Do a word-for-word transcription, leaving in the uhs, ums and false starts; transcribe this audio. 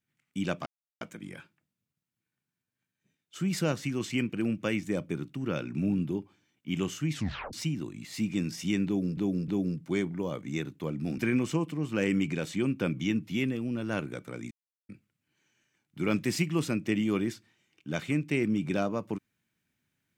y la patria. Suiza ha sido siempre un país de apertura al mundo, y los suizos han sido y siguen siendo un, un, un pueblo abierto al mundo. Entre nosotros, la emigración también tiene una larga tradición. Durante siglos anteriores, la gente emigraba porque